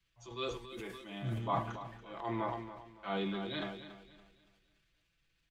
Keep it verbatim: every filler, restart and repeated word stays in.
Hızlı hızlı üretmeye bak, anlat hikayeleri.